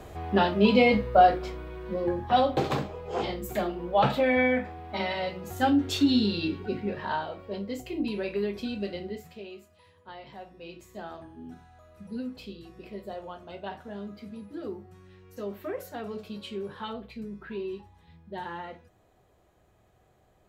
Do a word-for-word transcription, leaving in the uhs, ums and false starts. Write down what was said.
not needed, but will help, and some water and some tea if you have. And this can be regular tea, but in this case I have made some blue tea because I want my background to be blue. So first I will teach you how to create that